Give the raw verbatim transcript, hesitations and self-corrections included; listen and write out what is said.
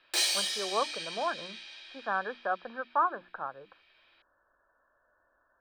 When she awoke in the morning, she found herself in her father's cottage.